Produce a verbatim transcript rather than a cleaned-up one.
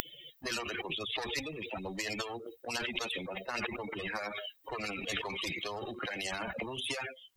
de los recursos fósiles. Estamos viendo una situación bastante compleja con el conflicto Ucrania-Rusia,